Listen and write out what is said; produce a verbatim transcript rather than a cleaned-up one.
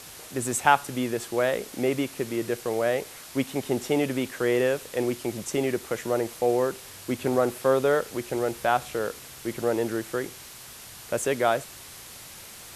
does this have to be this way? Maybe it could be a different way. We can continue to be creative, and we can continue to push running forward. We can run further, we can run faster, we can run injury-free. That's it, guys.